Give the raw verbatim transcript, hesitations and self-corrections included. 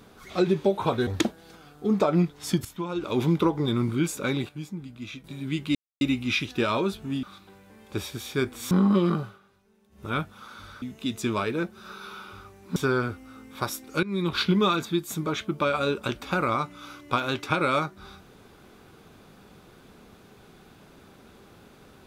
alte Bockharde. Und dann sitzt du halt auf dem Trockenen und willst eigentlich wissen, wie, wie geht die Geschichte aus, wie das ist jetzt, ja, wie geht sie weiter. Das ist äh, fast irgendwie noch schlimmer als wie zum Beispiel bei Al Altera. Bei Altera